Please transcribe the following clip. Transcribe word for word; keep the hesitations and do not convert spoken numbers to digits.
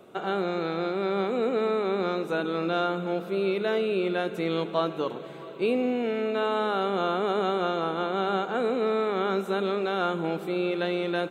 أنزلناه في ليلة القدر إنا أنزلناه في ليلة